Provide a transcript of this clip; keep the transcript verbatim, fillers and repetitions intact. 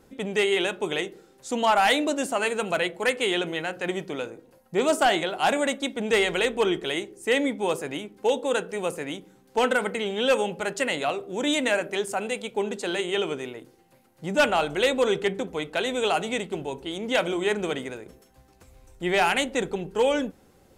பிந்தைய இழப்புகளை சுமார் ஐம்பது சதவீதம் வரை குறைக்க இயலும் என தெரிவித்துள்ளது. விவசாயிகள் அறுவடைக்கு பிந்தைய விளைபொருட்களை சேமிப்பு வசதி, போக்குவரத்து வசதி போன்றவற்றில் நிலவும் பிரச்சனையால் உரிய நேரத்தில் சந்தைக்கு கொண்டு செல்ல இயலுவதில்லை. இதனால் விளைபொருள் கெட்டுப்போய் கழிவுகள் அதிகரிக்கும் போக்கு இந்தியாவில் உயர்ந்து வருகிறது. இவை அனைத்திற்கும் ட்ரோன்